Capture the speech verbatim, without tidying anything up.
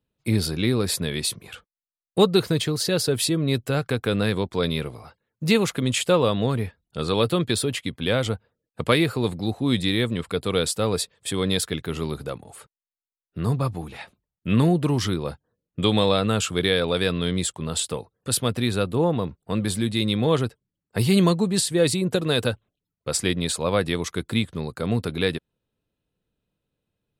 и злилась на весь мир. Отдых начался совсем не так, как она его планировала. Девушка мечтала о море, о золотом песочке пляжа, а поехала в глухую деревню, в которой осталось всего несколько жилых домов. «Ну, бабуля, ну, дружила», — думала она, швыряя оловянную миску на стол. «Посмотри за домом, он без людей не может, а я не могу без связи интернета». Последние слова девушка крикнула кому-то, глядя